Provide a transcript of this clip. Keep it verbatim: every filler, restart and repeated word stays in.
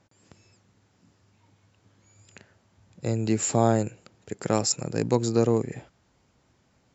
andy fine прекрасно дай бог здоровья